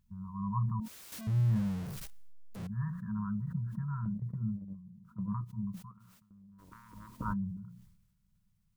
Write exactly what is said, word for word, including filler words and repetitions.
برضه ماشي، انا ما عنديش مشكلة اديك الخبرات والنصائح عن